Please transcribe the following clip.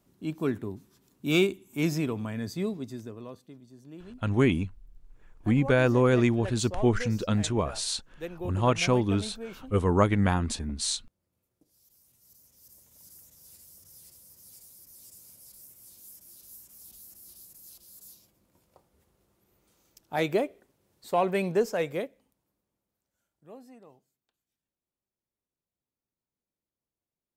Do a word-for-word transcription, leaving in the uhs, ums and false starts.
equal to A A zero minus u, which is the velocity which is leaving. And we, we bear loyally what is apportioned unto us on hard shoulders over rugged mountains. I get, solving this I get rho zero